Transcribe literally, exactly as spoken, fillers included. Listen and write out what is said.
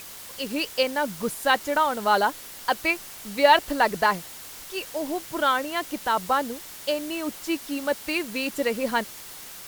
ਇਹ ਇੰਨਾ ਗੁੱਸਾ ਚੜ੍ਹਾਉਣ ਵਾਲਾ ਅਤੇ ਵਿਅਰਥ ਲੱਗਦਾ ਹੈ ਕੀ ਉਹ ਪੁਰਾਣੀਆਂ ਕਿਤਾਬਾਂ ਨੂੰ ਇੰਨੀ ਉੱਚੀ ਕੀਮਤ 'ਤੇ ਵੇਚ ਰਹੇ ਹਨ।